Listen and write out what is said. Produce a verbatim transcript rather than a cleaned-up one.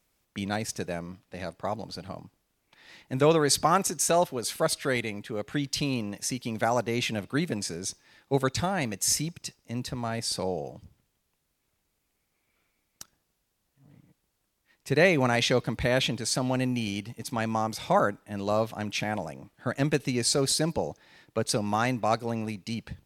be nice to them, they have problems at home. And though the response itself was frustrating to a preteen seeking validation of grievances, over time it seeped into my soul. Today, when I show compassion to someone in need, it's my mom's heart and love I'm channeling. Her empathy is so simple, but so mind-bogglingly deep.